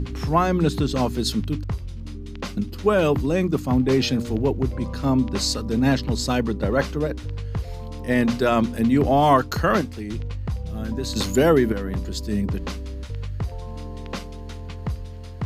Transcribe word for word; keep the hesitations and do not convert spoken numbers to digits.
Prime Minister's office from two thousand twelve, laying the foundation for what would become the, the National Cyber Directorate. And um, and you are currently, uh, and this is very, very interesting, the